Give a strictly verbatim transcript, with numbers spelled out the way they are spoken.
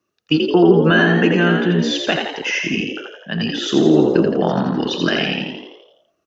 The old man began to inspect the sheep, and he saw that one was lame.